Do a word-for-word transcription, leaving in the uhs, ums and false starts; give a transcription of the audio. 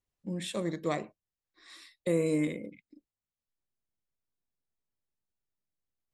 un show virtual. Eh,